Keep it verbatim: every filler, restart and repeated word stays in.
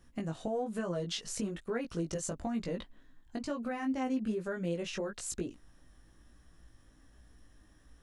and the whole village seemed greatly disappointed until Granddaddy Beaver made a short speech.